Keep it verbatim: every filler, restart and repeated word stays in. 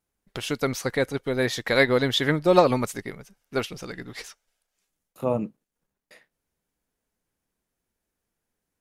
פשוט המשחקי הטריפל איי שכרגע עולים שבעים דולר לא מצדיקים את זה. זה מה שאני רוצה להגיד בקיצור. נכון.